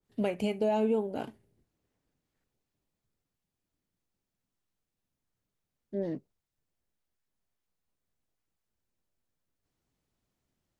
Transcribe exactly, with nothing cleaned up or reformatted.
每天都要用的。嗯